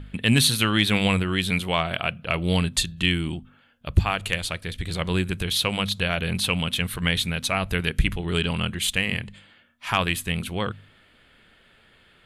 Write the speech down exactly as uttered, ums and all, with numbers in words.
And this is the reason, one of the reasons why I, I wanted to do a podcast like this, because I believe that there's so much data and so much information that's out there that people really don't understand how these things work.